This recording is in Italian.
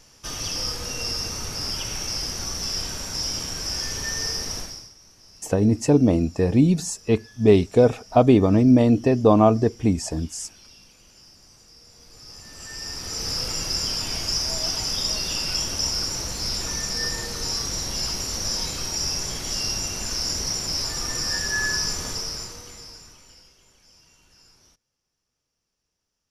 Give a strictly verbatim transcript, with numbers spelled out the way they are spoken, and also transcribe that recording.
Inizialmente Reeves e Baker avevano in mente Donald Pleasence.